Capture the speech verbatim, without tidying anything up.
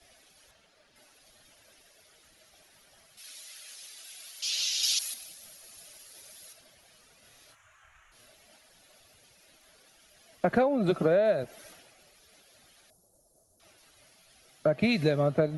اكون ذكريات اكيد. لما انت